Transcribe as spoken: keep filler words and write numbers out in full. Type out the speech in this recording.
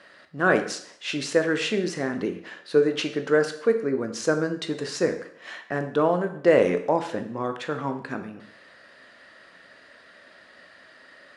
Nights she set her shoes handy so that she could dress quickly when summoned to the sick, and dawn of day often marked her homecoming.